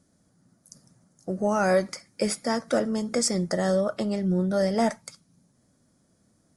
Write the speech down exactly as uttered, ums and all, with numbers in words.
Ward está actualmente centrado en el mundo del arte.